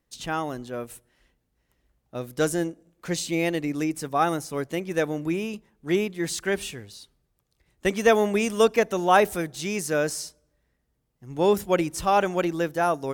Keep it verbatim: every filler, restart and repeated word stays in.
challenge of, of doesn't Christianity lead to violence, Lord? Thank you that when we read your scriptures, thank you that when we look at the life of Jesus and both what he taught and what he lived out, Lord,